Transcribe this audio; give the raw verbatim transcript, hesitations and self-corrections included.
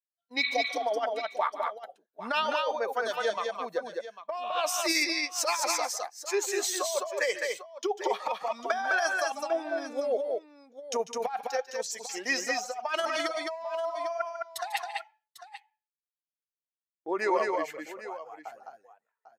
nikatuma watu kwako, nawe umefanya vyema kuja. Basi sasa sisi sote tuko hapa mbele za Mungu tupate tusikilize maneno yoyote ulioamrishwa.